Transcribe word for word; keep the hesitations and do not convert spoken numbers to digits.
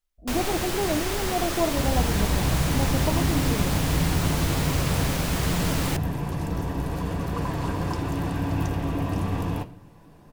Yo, por ejemplo, de niño no recuerdo ir a la biblioteca. No sé cómo funciona.